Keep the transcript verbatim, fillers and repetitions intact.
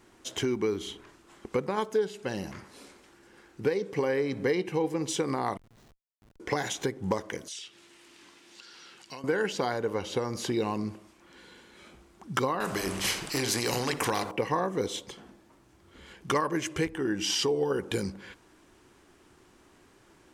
tubas, but not this band. They play Beethoven sonata, plastic buckets. On their side of Asuncion, garbage is the only crop to harvest. Garbage pickers sort and